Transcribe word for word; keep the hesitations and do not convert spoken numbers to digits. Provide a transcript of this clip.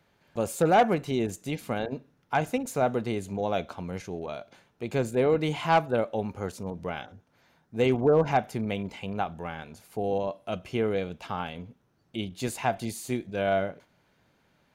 But celebrity is different. I think celebrity is more like commercial work because they already have their own personal brand. They will have to maintain that brand for a period of time. It just have to suit their